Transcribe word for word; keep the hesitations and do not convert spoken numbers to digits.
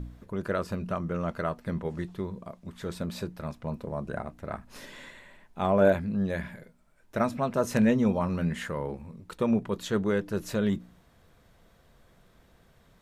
Kolikrát jsem tam byl na krátkém pobytu a učil jsem se transplantovat játra. Ale transplantace není one-man show. K tomu potřebujete celý